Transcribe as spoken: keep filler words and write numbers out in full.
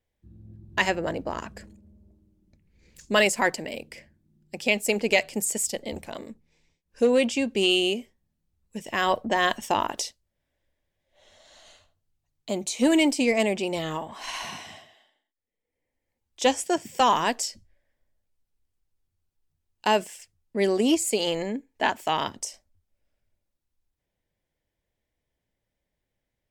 I have a money block. Money's hard to make. I can't seem to get consistent income. Who would you be without that thought? And tune into your energy now. Just the thought of releasing that thought